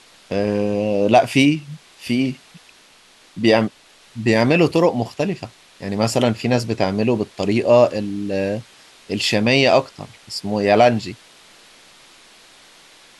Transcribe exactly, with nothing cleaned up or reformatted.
آه لا، في في بيعم بيعملوا طرق مختلفة. يعني مثلا في ناس بتعمله بالطريقة ال- الشامية أكتر، اسمه يالانجي.